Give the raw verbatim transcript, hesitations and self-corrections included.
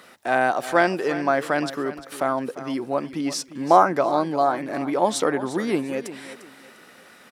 Uh, a friend in my friends group found the One Piece manga online, and we all started reading it.